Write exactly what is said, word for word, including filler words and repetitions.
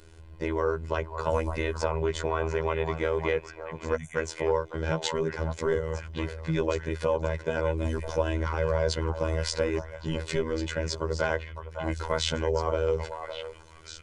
They were like calling dibs on which ones they wanted to go get reference for. Maps really come through. You feel like they felt back then when you're playing High Rise, when you're playing Estate. You feel really transported back. We questioned a lot of